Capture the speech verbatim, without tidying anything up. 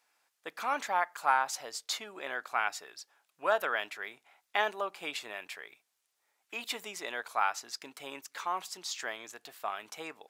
The contract class has two inner classes, weather entry and location entry. Each of these inner classes contains constant strings that define tables.